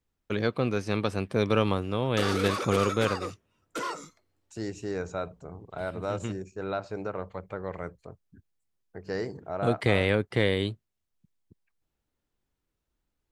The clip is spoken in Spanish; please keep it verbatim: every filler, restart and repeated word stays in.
colegio cuando hacían bastantes bromas, ¿no? El del color verde. Sí, sí, exacto. La verdad, sí, sí es la opción de respuesta correcta. Ok, ahora, Ok, ahora, ok.